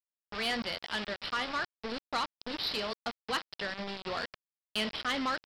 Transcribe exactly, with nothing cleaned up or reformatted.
branded under Highmark Blue Cross Blue Shield of Western New York and Highmark